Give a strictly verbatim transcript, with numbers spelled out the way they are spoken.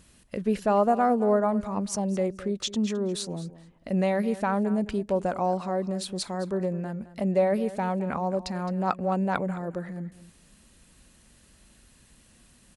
It befell that our Lord on Palm Sunday preached in Jerusalem, and there he found in the people that all hardness was harbored in them, and there he found in all the town not one that would harbor him.